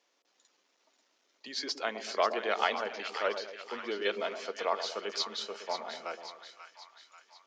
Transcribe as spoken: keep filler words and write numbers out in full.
Dies ist eine Frage der Einheitlichkeit, und wir werden ein Vertragsverletzungsverfahren einleiten.